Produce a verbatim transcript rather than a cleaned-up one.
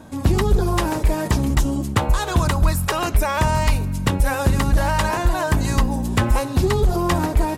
You know I got you too. I don't wanna waste no time. Tell you that I love you, and you know I got